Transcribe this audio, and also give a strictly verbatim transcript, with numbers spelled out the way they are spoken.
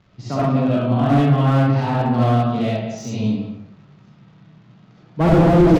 is something that my mind had not yet seen. By the way,